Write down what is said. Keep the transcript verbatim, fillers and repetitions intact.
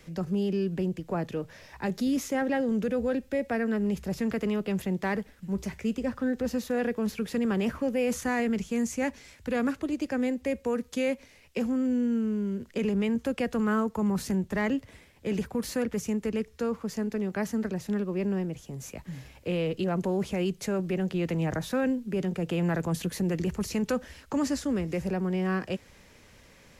dos mil veinticuatro. Aquí se habla de un duro golpe para una administración que ha tenido que enfrentar muchas críticas con el proceso de reconstrucción y manejo de esa emergencia, pero además políticamente porque es un elemento que ha tomado como central el discurso del presidente electo José Antonio Kast en relación al gobierno de emergencia. Mm. Eh, Iván Pobuje ha dicho, vieron que yo tenía razón, vieron que aquí hay una reconstrucción del diez por ciento. ¿Cómo se asume desde la moneda?